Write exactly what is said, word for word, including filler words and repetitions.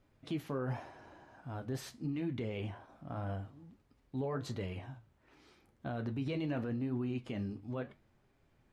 Thank you for uh, this new day, uh, Lord's Day, uh, the beginning of a new week, and what